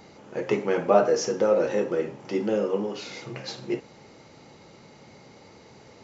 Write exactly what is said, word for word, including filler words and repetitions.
I take my bath I sit down I have my dinner almost that's it